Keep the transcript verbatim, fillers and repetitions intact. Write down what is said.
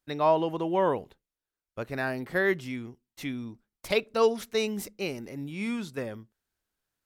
all over the world. But can I encourage you to take those things in and use them